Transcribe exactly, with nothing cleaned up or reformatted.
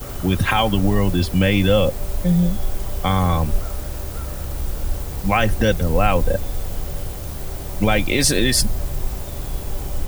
with how the world is made up, mm-hmm. um, life doesn't allow that. Like it's it's